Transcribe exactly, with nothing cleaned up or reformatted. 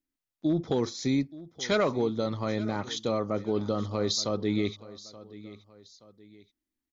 او پرسید چرا گلدانهای نقشدار و گلدانهای ساده یک